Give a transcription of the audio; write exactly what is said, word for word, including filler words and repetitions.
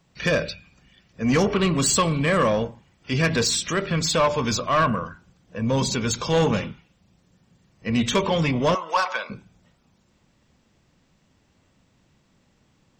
pit. And the opening was so narrow, he had to strip himself of his armor and most of his clothing. And he took only one weapon.